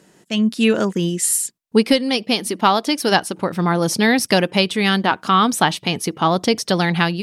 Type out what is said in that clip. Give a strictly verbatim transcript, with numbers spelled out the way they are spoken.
Thank you, Elise. We couldn't make Pantsuit Politics without support from our listeners. Go to patreon.com slash pantsuitpolitics to learn how you